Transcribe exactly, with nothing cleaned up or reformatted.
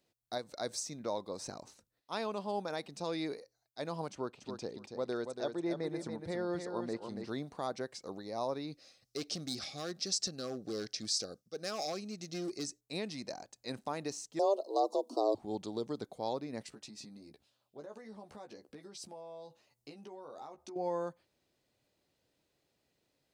I've I've seen it all go south. I own a home, and I can tell you, I know how much work it can take. Whether it's everyday maintenance and repairs or making dream projects a reality, it can be hard just to know where to start. But now all you need to do is Angie that and find a skilled local pro who will deliver the quality and expertise you need. Whatever your home project, big or small, indoor or outdoor,